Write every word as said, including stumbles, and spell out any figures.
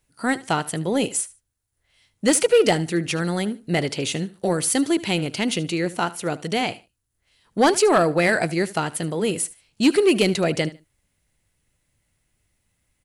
current thoughts and beliefs. This could be done through journaling, meditation, or simply paying attention to your thoughts throughout the day. Once you are aware of your thoughts and beliefs, you can begin to identify